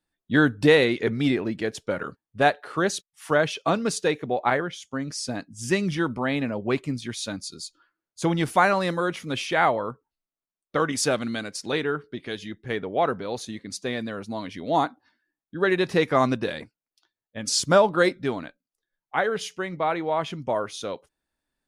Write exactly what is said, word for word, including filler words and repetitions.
your day immediately gets better. That crisp, fresh, unmistakable Irish Spring scent zings your brain and awakens your senses. So when you finally emerge from the shower, thirty-seven minutes later, because you pay the water bill so you can stay in there as long as you want, you're ready to take on the day and smell great doing it. Irish Spring Body Wash and Bar Soap.